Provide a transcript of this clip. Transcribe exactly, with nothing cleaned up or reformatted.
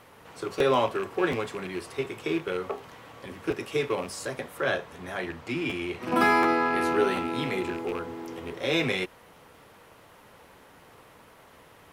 So to play along with the recording, what you want to do is take a capo, and if you put the capo on second fret, then now your D is really an E major chord, and your A major